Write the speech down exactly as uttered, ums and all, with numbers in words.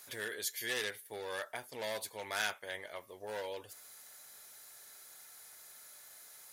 The Center is created for ethnological mapping of the world.